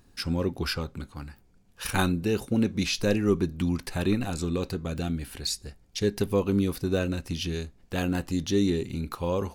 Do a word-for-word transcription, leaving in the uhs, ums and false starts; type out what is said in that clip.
شما رو گشاد میکنه. خنده خون بیشتری رو به دورترین عضلات بدن میفرسته. چه اتفاقی میفته در نتیجه؟ در نتیجه این کار